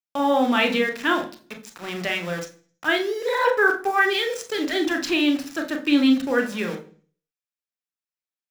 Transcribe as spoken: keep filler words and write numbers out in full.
"Oh, my dear Count," exclaimed Danglars, "I never for an instant entertained such a feeling towards you."